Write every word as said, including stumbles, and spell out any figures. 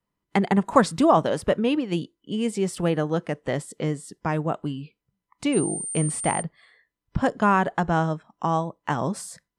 and, and of course do all those, but maybe the easiest way to look at this is by what we do instead. Put God above all else